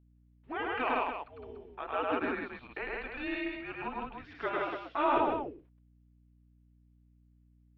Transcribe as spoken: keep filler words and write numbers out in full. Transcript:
Welcome! Another is entity we will discuss. Oh!